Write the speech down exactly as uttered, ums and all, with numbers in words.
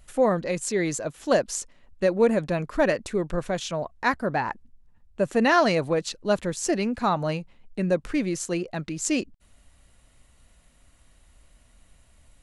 performed a series of flips that would have done credit to a professional acrobat, the finale of which left her sitting calmly in the previously empty seat.